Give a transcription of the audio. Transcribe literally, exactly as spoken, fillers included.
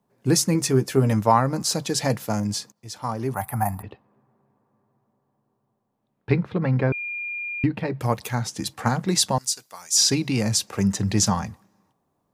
Listening to it through an environment such as headphones is highly recommended. Pink Flamingo U K podcast is proudly sponsored by C D S Print and Design.